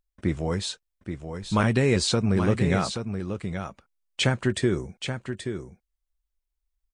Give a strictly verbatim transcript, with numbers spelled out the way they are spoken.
B voice, B voice. My day is suddenly My looking day up. Is suddenly looking up. Chapter two. Chapter two.